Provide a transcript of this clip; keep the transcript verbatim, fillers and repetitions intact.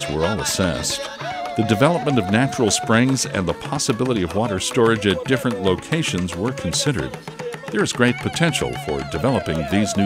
were all assessed. The development of natural springs and the possibility of water storage at different locations were considered. There is great potential for developing these new